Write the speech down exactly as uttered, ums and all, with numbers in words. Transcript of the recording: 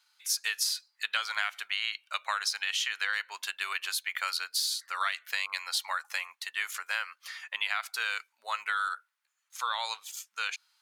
It's it's it doesn't have to be a partisan issue. They're able to do it just because it's the right thing and the smart thing to do for them. And you have to wonder, for all of the